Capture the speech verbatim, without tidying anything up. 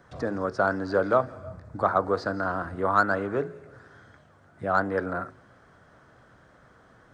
تن وصان زلو غحغوسنا يوحنا يبل يغنيلنا